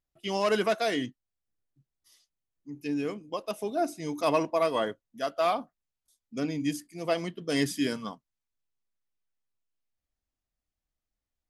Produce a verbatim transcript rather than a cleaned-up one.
que uma hora ele vai cair. Entendeu? Botafogo é assim, o cavalo paraguaio. Já tá dando indício que não vai muito bem esse ano, não.